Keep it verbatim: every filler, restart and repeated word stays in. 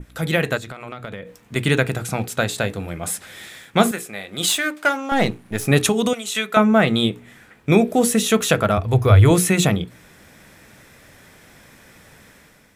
限られた時間の中でできるだけたくさんお伝えしたいと思います。まずですね、にしゅうかんまえですね、ちょうどにしゅうかんまえに濃厚接触者から僕は陽性者に